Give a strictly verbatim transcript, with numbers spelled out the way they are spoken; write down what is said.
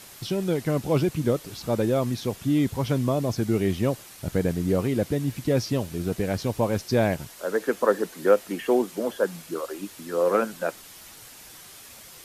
mentionne qu'un projet pilote sera d'ailleurs mis sur pied prochainement dans ces deux régions afin d'améliorer la planification des opérations forestières. Avec le projet pilote, les choses vont s'améliorer. Il y aura une